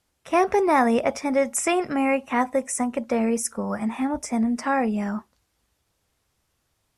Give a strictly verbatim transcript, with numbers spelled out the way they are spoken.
Campanelli attended Saint Mary Catholic Secondary School in Hamilton, Ontario.